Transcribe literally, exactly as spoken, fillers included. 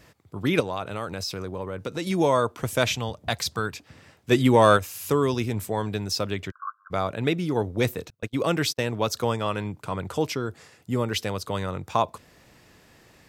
read a lot and aren't necessarily well-read, but that you are professional, expert, that you are thoroughly informed in the subject you're talking about, and maybe you're with it. Like you understand what's going on in common culture, you understand what's going on in pop.